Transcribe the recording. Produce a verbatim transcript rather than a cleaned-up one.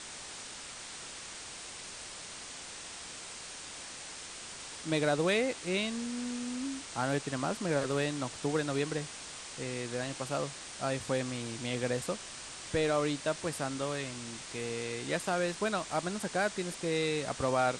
Me gradué en... Ah, no, tiene más. Me gradué en octubre, noviembre eh, del año pasado. Ahí fue mi, mi egreso. Pero ahorita pues ando en que, ya sabes, bueno, a menos acá tienes que aprobar